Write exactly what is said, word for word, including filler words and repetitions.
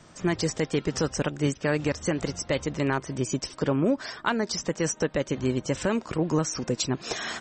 На частоте пятьсот сорок девять килогерц семь тридцать пять и двенадцать десять в Крыму, а на частоте сто пять и девять эф эм круглосуточно.